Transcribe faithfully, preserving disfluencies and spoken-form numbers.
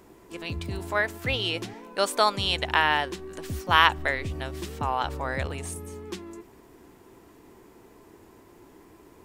giving two for free. You'll still need uh, the flat version of Fallout four, at least